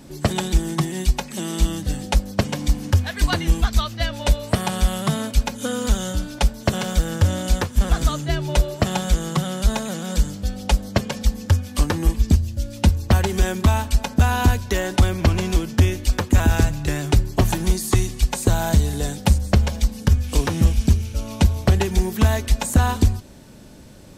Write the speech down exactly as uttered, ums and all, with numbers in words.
Everybody's part of them, oh. Part of them, oh. Oh no. I remember back then when money no day. Goddamn, one for me see silence. Oh no. When they move like sa.